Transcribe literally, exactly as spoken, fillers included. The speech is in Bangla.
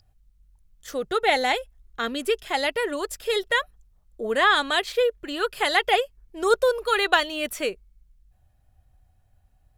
ছোটবেলায় আমি যে খেলাটা রোজ খেলতাম, ওরা আমার সেই প্রিয় খেলাটাই নতুন করে বানিয়েছে!